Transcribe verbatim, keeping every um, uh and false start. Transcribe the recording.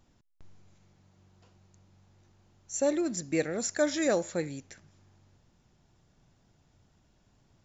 салют сбер расскажи алфавит